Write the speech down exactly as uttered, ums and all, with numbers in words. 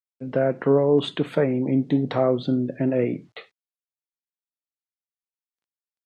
that rose to fame in two thousand eight.